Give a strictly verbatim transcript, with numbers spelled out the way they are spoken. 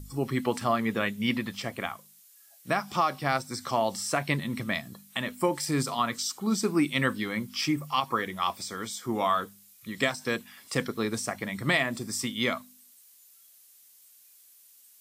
multiple people telling me that I needed to check it out. That podcast is called Second in Command, and it focuses on exclusively interviewing chief operating officers who are, you guessed it, typically the second in command to the C E O.